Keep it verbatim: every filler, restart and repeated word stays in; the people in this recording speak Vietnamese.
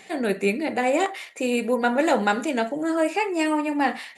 Nổi tiếng ở đây á, thì bún mắm với lẩu mắm thì nó cũng hơi khác nhau, nhưng mà